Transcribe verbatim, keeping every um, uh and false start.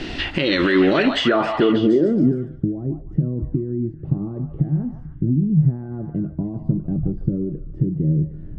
Hey everyone, Justin here, your Whitetail Theories podcast. We have an awesome episode today.